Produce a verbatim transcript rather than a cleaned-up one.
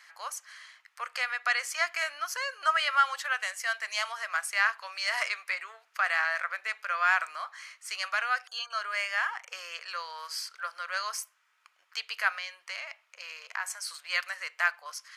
porque me parecía que, no sé, no me llamaba mucho la atención, teníamos demasiadas comidas en Perú para de repente probar, ¿no? Sin embargo, aquí en Noruega, eh, los, los noruegos típicamente eh, hacen sus viernes de tacos.